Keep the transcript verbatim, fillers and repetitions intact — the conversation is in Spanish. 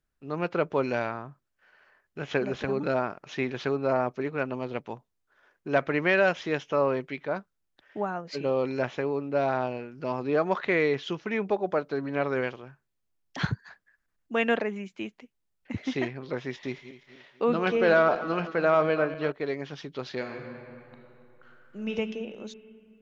No me atrapó la, la, se- la ¿La trama? segunda, sí, la segunda película no me atrapó. La primera sí ha estado épica, Wow, sí. pero la segunda no. Digamos que sufrí un poco para terminar de verla. Bueno, resististe. Sí, resistí. No me Ok. esperaba, no me esperaba ver al Joker en esa situación. Mira que,